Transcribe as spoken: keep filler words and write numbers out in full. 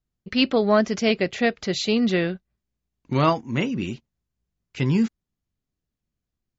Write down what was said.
People want to take a trip to Shinju. Well, maybe. Can you